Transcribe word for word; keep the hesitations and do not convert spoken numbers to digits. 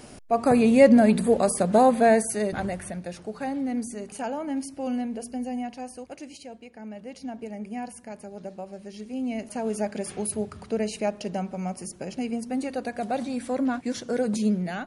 Pokoje jedno- i dwuosobowe z aneksem też kuchennym, z salonem wspólnym do spędzania czasu. Oczywiście opieka medyczna, pielęgniarska, całodobowe wyżywienie, cały zakres usług, które świadczy Dom Pomocy Społecznej, więc będzie to taka bardziej forma już rodzinna.